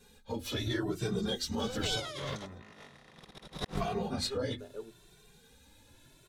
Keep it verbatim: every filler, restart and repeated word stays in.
hopefully here within the next month or so. Final. That's great.